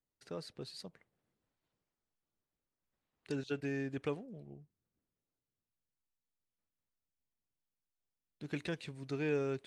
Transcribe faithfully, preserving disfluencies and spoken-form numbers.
et cetera. C'est pas si simple. T'as déjà des, des plafonds ou- de quelqu'un qui voudrait euh,